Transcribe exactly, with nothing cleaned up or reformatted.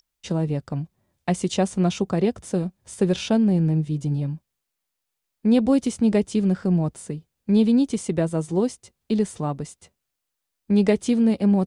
человеком, а сейчас вношу коррекцию с совершенно иным видением. Не бойтесь негативных эмоций, не вините себя за злость или слабость. Негативные эмоции